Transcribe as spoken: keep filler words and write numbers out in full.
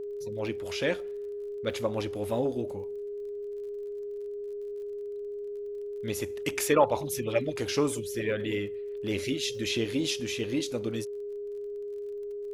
c'est manger pour cher, bah tu vas manger pour vingt euros, quoi. Mais c'est excellent. Par contre, c'est vraiment quelque chose où c'est euh, les, les riches, de chez riches, de chez riches d'Indonésie.